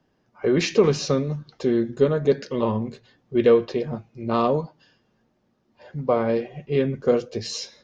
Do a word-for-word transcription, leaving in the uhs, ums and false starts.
I wish to listen to Gonna Get Along Without Ya Now by Ian Curtis